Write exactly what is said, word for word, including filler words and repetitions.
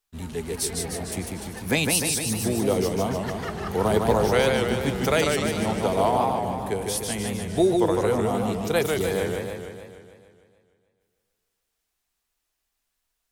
vingt-six nouveaux logements pour un projet de plus de treize millions de dollars. Donc, c'est un beau projet, on en est très fiers.